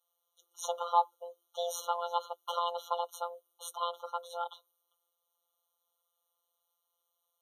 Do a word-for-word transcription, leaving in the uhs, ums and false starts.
Zu behaupten, dies verursache keine Verletzung, ist einfach absurd.